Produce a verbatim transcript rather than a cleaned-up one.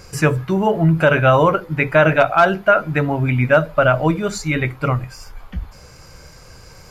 Se obtuvo un cargador de carga alta de movilidad para hoyos y electrones.